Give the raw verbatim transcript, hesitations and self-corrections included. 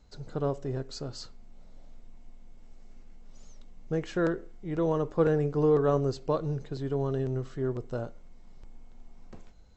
and cut off the excess. Make sure you don't want to put any glue around this button because you don't want to interfere with that.